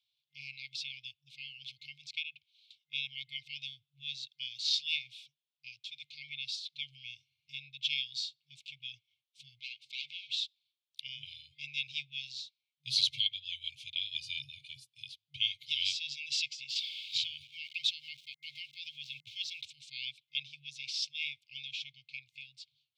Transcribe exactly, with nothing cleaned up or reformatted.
and obviously all the, the firearms were confiscated. And my grandfather was a slave uh, to the communist government in the jails of Cuba for about five years. Um, and then he was... This is probably when Fidel was at like his, his peak. Yes, it was in the sixties. So, my, I'm sorry, my, my grandfather was imprisoned for five, and he was a slave on those sugarcane fields